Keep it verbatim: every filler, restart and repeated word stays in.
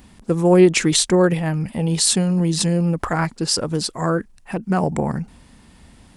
The voyage restored him, and he soon resumed the practice of his art at Melbourne.